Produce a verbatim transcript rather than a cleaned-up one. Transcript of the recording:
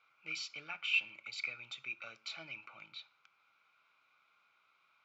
This election is going to be a turning point.